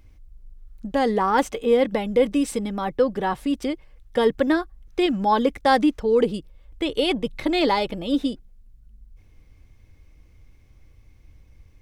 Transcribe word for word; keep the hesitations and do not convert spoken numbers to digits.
The last Airbender दी cinematography च कल्पना ते मौलिकता दी थोड़ ही ते एह् दिक्खने लायक नेईं ही।